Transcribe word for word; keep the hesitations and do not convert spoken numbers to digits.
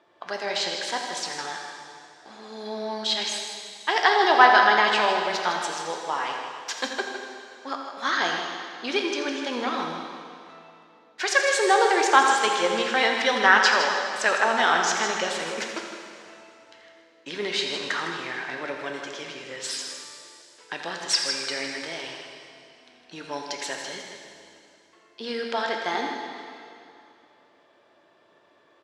whether I should accept this or not. Oh, should I... I, I don't know why, but my natural response is, well, why? Well, why? You didn't do anything wrong. For some reason, none of the responses they give me for him feel natural. So, I don't know, I'm just kind of guessing. Even if she didn't come here, I would have wanted to give you this. I bought this for you during the day. You won't accept it? You bought it then?